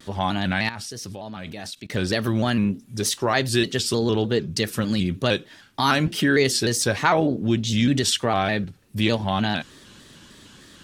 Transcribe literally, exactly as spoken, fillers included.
Ohana, and I ask this of all my guests because everyone describes it just a little bit differently, but I'm curious as to how would you describe the Ohana?